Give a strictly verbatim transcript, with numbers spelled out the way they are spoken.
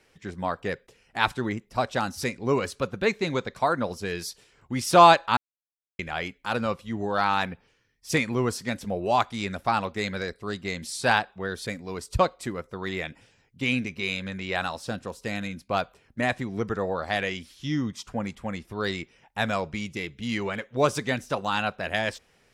futures market after we touch on Saint Louis. But the big thing with the Cardinals is we saw it on Monday night. I don't know if you were on Saint Louis against Milwaukee in the final game of their three-game set where Saint Louis took two of three and gained a game in the N L Central standings. But Matthew Liberatore had a huge twenty twenty-three M L B debut, and it was against a lineup that has